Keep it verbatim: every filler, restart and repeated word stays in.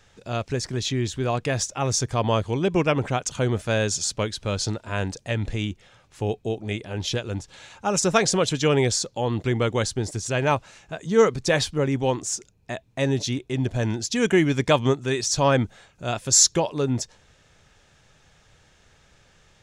Uh, political issues with our guest Alistair Carmichael, Liberal Democrat, Home Affairs spokesperson and M P for Orkney and Shetland. Alistair, thanks so much for joining us on Bloomberg Westminster today. Now, uh, Europe desperately wants uh, energy independence. Do you agree with the government that it's time uh, for Scotland